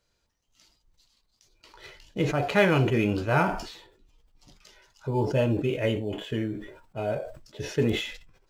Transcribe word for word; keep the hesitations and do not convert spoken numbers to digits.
If I carry on doing that, I will then be able to, uh, to finish